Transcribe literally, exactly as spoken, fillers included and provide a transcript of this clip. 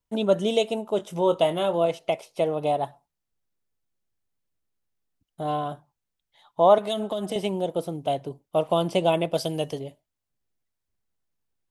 नहीं बदली, लेकिन कुछ वो होता है ना, वॉइस टेक्सचर वगैरह। हाँ। और कौन कौन से सिंगर को सुनता है तू, और कौन से गाने पसंद है तुझे?